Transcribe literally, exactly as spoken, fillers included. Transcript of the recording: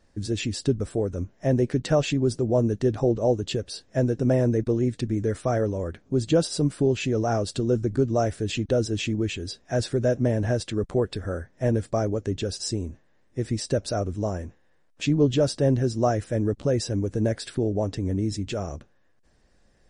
as she stood before them, and they could tell she was the one that did hold all the chips, and that the man they believed to be their Fire Lord was just some fool she allows to live the good life as she does as she wishes. As for that man has to report to her, and if by what they just seen, if he steps out of line, she will just end his life and replace him with the next fool wanting an easy job.